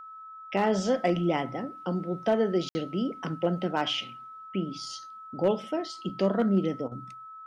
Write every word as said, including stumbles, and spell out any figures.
Casa aïllada envoltada de jardí amb planta baixa, pis, golfes i torre mirador.